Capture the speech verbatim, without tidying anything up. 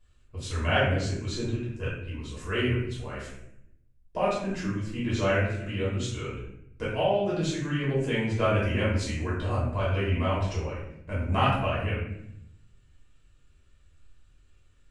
Of Sir Magnus it was hinted that he was afraid of his wife, but in truth he desired it to be understood that all the disagreeable things done at the embassy were done by Lady Mountjoy, and not by him.